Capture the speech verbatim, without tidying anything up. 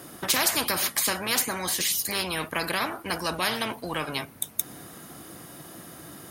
участников к совместному осуществлению программ на глобальном уровне.